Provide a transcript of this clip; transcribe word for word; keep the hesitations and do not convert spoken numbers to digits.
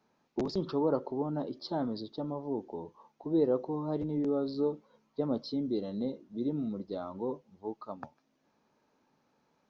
ubu sinshobora kubona icyamezo cy'amavuko kubera ko hari n'ibibazo by'amakimbirane biri mu muryango mvukamo